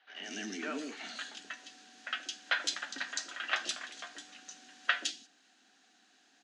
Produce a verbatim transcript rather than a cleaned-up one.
And there we go.